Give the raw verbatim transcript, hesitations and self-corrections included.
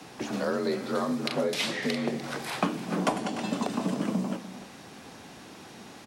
An early drum type machine.